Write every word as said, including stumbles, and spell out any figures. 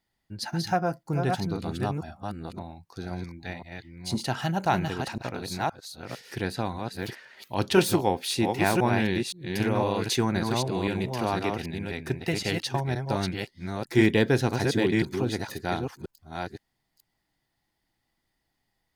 사백 군데 정도 넣나 봐요. 어, 그 정도인데 진짜 하나도 안 되고 다 떨어졌어요. 그래서 어쩔 수가 없이 대학원을 들어 지원해서 우연히 들어가게 됐는데, 그때 제일 처음 했던 그 랩에서 가지고 있던 프로젝트가